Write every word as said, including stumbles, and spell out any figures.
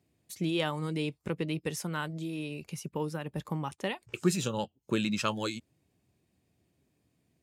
Lee è uno dei proprio dei personaggi che si può usare per combattere. E questi sono quelli, diciamo, i